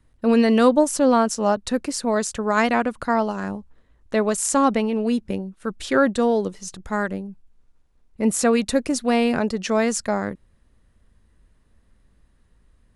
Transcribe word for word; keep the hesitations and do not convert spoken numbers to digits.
and when the noble Sir Launcelot took his horse to ride out of Carlisle, there was sobbing and weeping for pure dole of his departing. And so he took his way unto Joyous Gard,